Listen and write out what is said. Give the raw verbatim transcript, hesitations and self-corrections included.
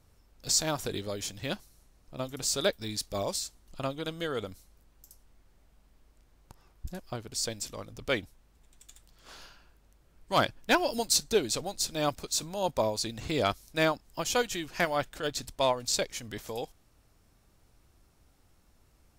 a south elevation here, and I'm going to select these bars and I'm going to mirror them yep, over the centre line of the beam. Right, now what I want to do is I want to now put some more bars in here. Now, I showed you how I created the bar in section before.